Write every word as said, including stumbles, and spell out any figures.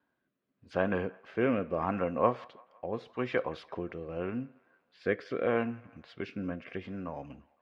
Seine Filme behandeln oft Ausbrüche aus kulturellen, sexuellen und zwischenmenschlichen Normen.